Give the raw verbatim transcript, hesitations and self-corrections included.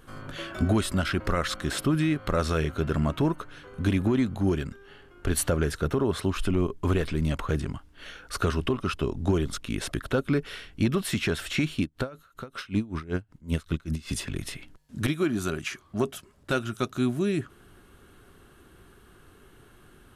Гость нашей пражской студии – прозаик и драматург Григорий Горин, представлять которого слушателю вряд ли необходимо. Скажу только, что горинские спектакли идут сейчас в Чехии так, как шли уже несколько десятилетий. Григорий Визарович, вот так же, как и вы,